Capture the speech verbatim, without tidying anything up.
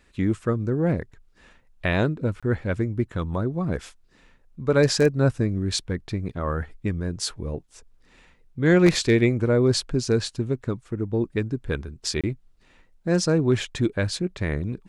you from the wreck, and of her having become my wife. But I said nothing respecting our immense wealth, merely stating that I was possessed of a comfortable independency, as I wished to ascertain